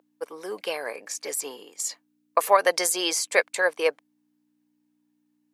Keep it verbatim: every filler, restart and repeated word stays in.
with Lou Gehrig's disease, before the disease stripped her of the ability